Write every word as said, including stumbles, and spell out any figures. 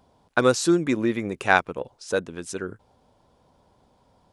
"I must soon be leaving the capital," said the visitor.